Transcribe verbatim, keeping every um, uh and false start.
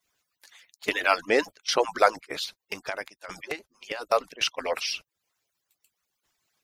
Generalment són blanques, encara que també n'hi ha d'altres colors.